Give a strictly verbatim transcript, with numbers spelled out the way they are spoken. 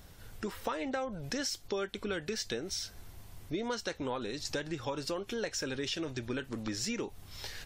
To find out this particular distance, we must acknowledge that the horizontal acceleration of the bullet would be zero.